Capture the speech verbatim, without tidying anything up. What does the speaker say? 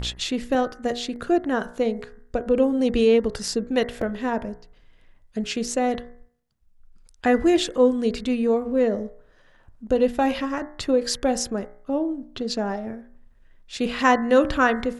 She felt that she could not think, but would only be able to submit from habit, and she said, "I wish only to do your will, but if I had to express my own desire..." She had no time to